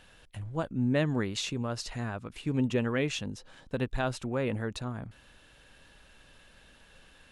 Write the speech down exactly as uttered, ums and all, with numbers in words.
And what memories she must have of human generations that had passed away in her time.